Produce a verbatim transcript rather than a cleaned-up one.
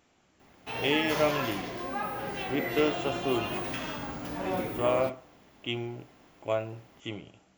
A. Ramli, Victor Sassoon, Chua Gim Guan Jimmy.